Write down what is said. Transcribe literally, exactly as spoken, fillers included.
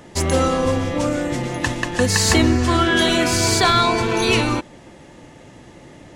The simplest sound you